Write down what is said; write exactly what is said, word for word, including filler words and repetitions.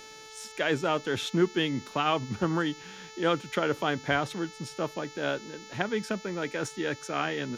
This guy's out there snooping cloud memory, you know, to try to find passwords and stuff like that. And having something like S D X I and